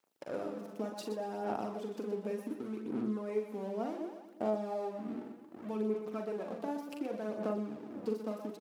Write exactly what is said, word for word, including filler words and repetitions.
tlačená, alebo že to bolo bez m- mojej vôle. Um, boli mi pokladené otázky a dal, dal, dostala som